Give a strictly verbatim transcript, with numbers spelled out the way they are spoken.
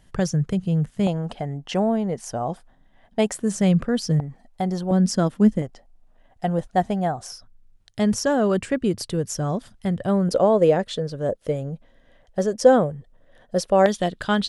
present thinking thing can join itself, makes the same person, and is one self with it, and with nothing else, and so attributes to itself, and owns all the actions of that thing as its own, as far as that conscious